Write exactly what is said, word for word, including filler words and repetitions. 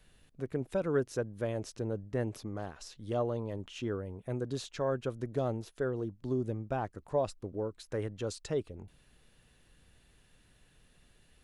The Confederates advanced in a dense mass, yelling and cheering, and the discharge of the guns fairly blew them back across the works they had just taken.